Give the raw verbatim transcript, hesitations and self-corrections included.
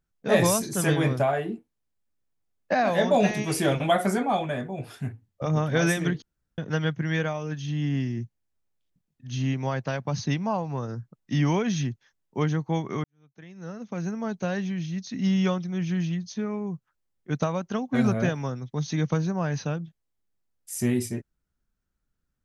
Eu É, se, gosto se também, mano. aguentar aí. É, É bom, tipo assim, ó, ontem. não vai fazer mal, né? É bom. Aham, Quanto eu mais lembro você. que na minha primeira aula de, de Muay Thai eu passei mal, mano. E hoje, hoje eu, co- eu tô treinando, fazendo Muay Thai, Jiu-Jitsu, e ontem no Jiu-Jitsu eu, eu tava tranquilo até, Aham. mano. Conseguia fazer mais, sabe? Sei, sei.